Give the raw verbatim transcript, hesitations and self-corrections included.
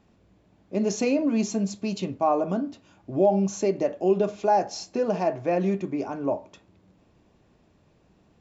In the same recent speech in Parliament, Wong said that older flats still had value to be unlocked.